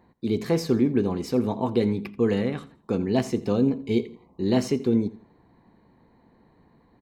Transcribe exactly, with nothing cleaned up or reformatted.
Il est très soluble dans les solvants organiques polaires comme l'acétone et l'acétonite.